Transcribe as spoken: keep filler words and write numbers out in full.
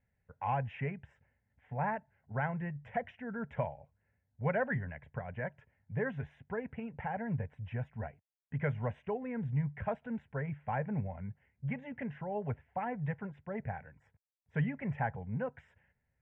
odd shapes, flat, rounded, textured, or tall. Whatever your next project, there's a spray paint pattern that's just right. Because Rust-Oleum's new Custom Spray five in one gives you control with five different spray patterns. So you can tackle nooks,